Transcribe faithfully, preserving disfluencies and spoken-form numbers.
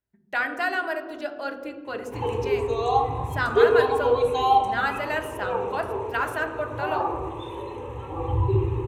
ताण जाला मरे तुजे अर्थीक परिस्थितीचेर. सांबाळ मातसो, नाजाल्यार सामकोच त्रासांत पडटलो.